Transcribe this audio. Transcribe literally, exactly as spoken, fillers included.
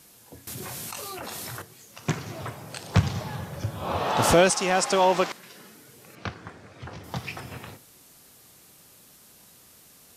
The first he has to overcome.